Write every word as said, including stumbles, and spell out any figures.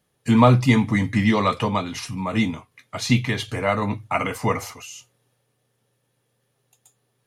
El mal tiempo impidió la toma del submarino, así que esperaron a refuerzos.